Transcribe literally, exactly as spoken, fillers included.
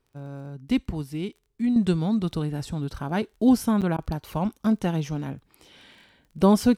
euh, déposer une demande d'autorisation de travail au sein de la plateforme interrégionale. Dans ce